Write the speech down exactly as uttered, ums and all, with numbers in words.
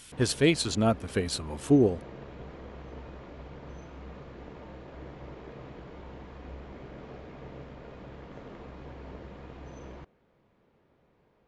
His face is not the face of a fool.